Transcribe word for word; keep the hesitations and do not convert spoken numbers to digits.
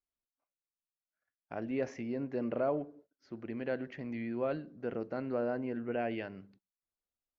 Al día siguiente en Raw, su primera lucha individual, derrotando a Daniel Bryan.